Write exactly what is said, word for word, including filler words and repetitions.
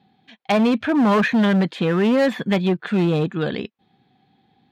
any promotional materials that you create, really.